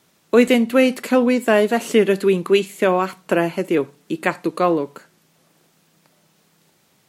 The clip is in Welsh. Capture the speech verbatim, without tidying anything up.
Wydd e'n dweud celwyddau felly rydw i'n gweithio o adre heddiw i gadw golwg.